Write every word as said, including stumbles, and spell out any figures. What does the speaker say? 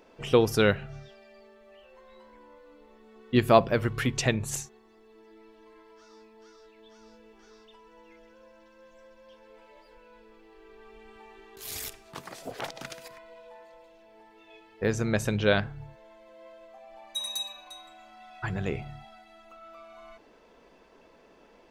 closer. Give up every pretense. There's a messenger. Finally.